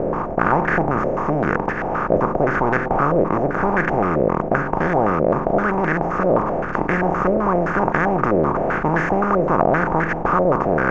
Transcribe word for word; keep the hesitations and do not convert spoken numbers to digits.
I couldn't see it as a place where the poet is equivocating and calling and putting it himself in the same ways that I do, in the same ways that I approach poetry.